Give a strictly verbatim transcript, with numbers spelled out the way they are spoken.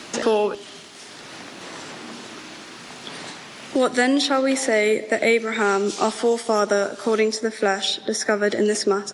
four. What then shall we say that Abraham, our forefather according to the flesh, discovered in this matter?